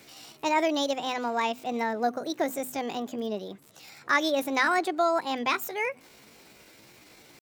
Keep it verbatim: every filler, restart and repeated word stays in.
and other native animal life in the local ecosystem and community. Augie is a knowledgeable ambassador